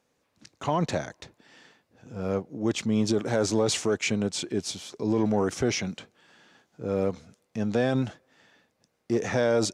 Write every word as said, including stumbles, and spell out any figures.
contact, uh, which means it has less friction. It's it's a little more efficient, uh, and then it has